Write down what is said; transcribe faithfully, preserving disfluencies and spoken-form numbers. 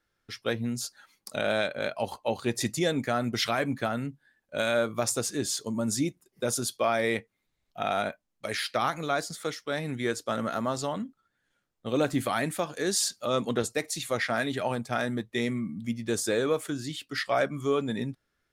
Sprechens äh, auch, auch rezitieren kann, beschreiben kann, äh, was das ist. Und man sieht, dass es bei, äh, bei starken Leistungsversprechen, wie jetzt bei einem Amazon, relativ einfach ist. Äh, und das deckt sich wahrscheinlich auch in Teilen mit dem, wie die das selber für sich beschreiben würden. In